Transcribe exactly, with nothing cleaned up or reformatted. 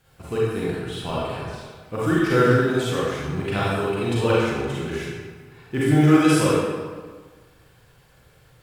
Click Thinkers Podcast, a free treasure of instruction in the Catholic intellectual tradition. If you enjoy this letter,